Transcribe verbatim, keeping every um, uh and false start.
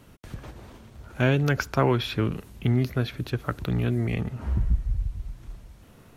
A jednak stało się i nic na świecie faktu nie odmieni.